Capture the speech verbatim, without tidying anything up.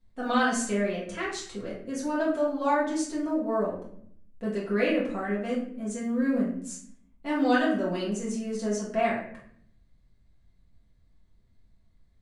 The monastery attached to it is one of the largest in the world, but the greater part of it is in ruins, and one of the wings is used as a barrack.